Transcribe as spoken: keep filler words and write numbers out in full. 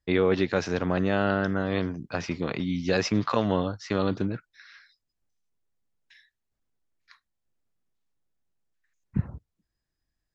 Y oye, ¿qué vas a hacer mañana? El- Así como, y ya es incómodo, ¿sí me hago entender?